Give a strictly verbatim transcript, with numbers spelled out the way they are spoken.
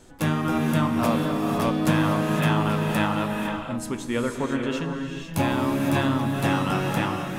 Down, up, down, up, up, down, down, up, down, up, and switch the other chord rendition. Down, down, down, up, down.